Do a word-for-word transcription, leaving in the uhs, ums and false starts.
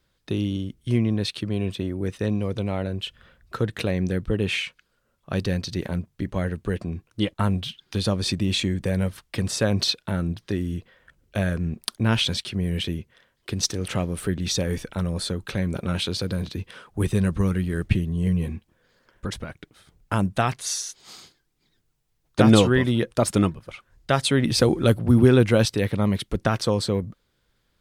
the unionist community within Northern Ireland could claim their British identity and be part of Britain. Yeah. And there's obviously the issue then of consent, and the um, nationalist community can still travel freely south and also claim that nationalist identity within a broader European Union perspective. And that's that's the really... That's the nub of it. That's really... So, like, we will address the economics, but that's also